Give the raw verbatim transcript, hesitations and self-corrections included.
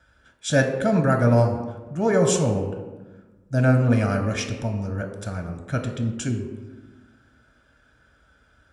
said, "Come, Bragelonne, draw your sword." Then only I rushed upon the reptile and cut it in two.